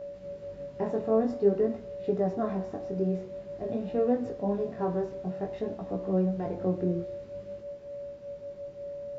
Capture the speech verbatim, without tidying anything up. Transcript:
As a foreign student she does not have subsidies and insurance only covers a fraction of her growing medical bills